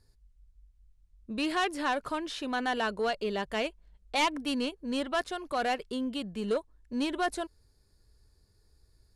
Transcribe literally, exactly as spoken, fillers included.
বিহার ঝাড়খণ্ড সীমানা লাগোয়া এলাকায় এক দিনে নির্বাচন করার ঈঙ্গিত দিল নির্বাচন